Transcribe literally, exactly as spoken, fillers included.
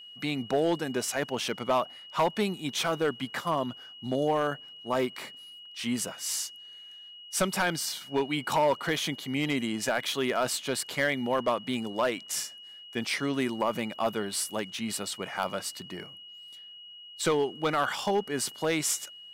being bold in discipleship, about helping each other become more like Jesus. Sometimes what we call Christian community is actually us just caring more about being liked than truly loving others like Jesus would have us to do. So when our hope is placed